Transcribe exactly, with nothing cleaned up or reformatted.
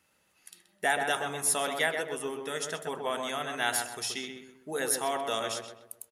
در دهمین سالگرد بزرگداشت قربانیان نسل‌کشی او اظهار داشت